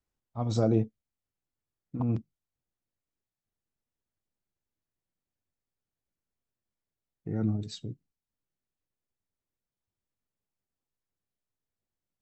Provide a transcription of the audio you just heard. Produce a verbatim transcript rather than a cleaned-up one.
حافظ عليه. مم. يا نهار اسود.